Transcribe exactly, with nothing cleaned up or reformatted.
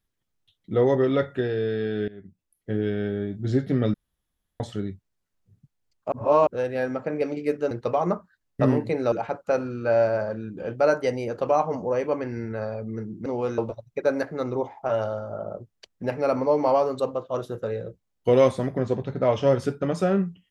اللي هو بيقول لك آه، آه، جزيرة المالديف مصر دي. اه يعني المكان جميل جدا من طباعنا. مم. فممكن لو حتى ال- ال- البلد يعني طباعهم قريبة من من من ولو بعد كده ان احنا نروح آه، ان احنا لما نقعد مع بعض نظبط حوار السفرية ده. خلاص، أنا ممكن أظبطها كده على شهر ستة مثلا.